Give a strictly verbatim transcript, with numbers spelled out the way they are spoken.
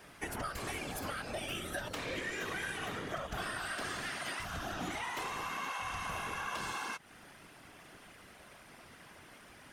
It's my knees, my knees. You will provide. Yeah.